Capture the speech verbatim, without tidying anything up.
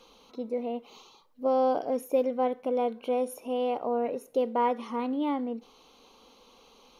की जो है वो सिल्वर कलर ड्रेस है और इसके बाद हानिया मिर्ज़ा